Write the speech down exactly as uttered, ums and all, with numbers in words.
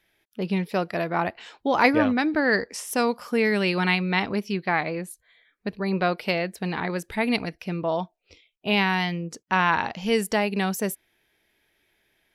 They can feel good about it. Well, I yeah. remember so clearly when I met with you guys with Rainbow Kids when I was pregnant with Kimball, and uh, his diagnosis